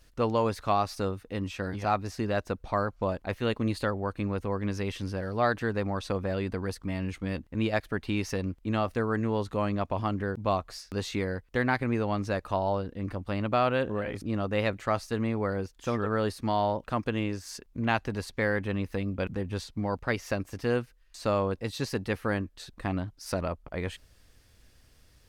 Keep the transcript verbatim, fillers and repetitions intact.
the lowest cost of insurance. Yeah. Obviously, that's a part, but I feel like when you start working with organizations that are larger, they more so value the risk management and the expertise. And, you know, if their renewal's going up a hundred bucks this year, they're not going to be the ones that call and complain about it. Right. You know, they have trust in me, whereas some of the really small companies, not to disparage anything, but they're just more price sensitive. So it's just a different kind of setup, I guess.